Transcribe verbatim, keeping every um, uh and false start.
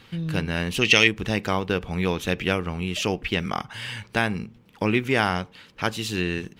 嗯、可能受教育不太高的朋友才比较容易受骗嘛。但 Olivia 她其实